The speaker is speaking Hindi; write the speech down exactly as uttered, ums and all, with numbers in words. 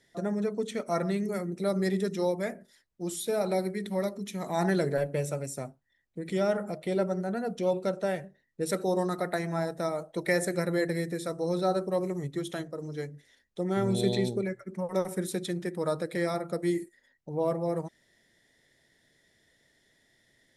ना मुझे कुछ अर्निंग, मतलब मेरी जो जॉब है उससे अलग भी थोड़ा कुछ आने लग रहा है पैसा वैसा। क्योंकि यार अकेला बंदा ना जब जॉब करता है, जैसे कोरोना का टाइम आया था तो कैसे घर बैठ गए थे सब, बहुत ज्यादा प्रॉब्लम हुई थी उस टाइम पर मुझे। तो मैं उसी चीज को वो लेकर थोड़ा फिर से चिंतित हो रहा था कि यार कभी वॉर वॉर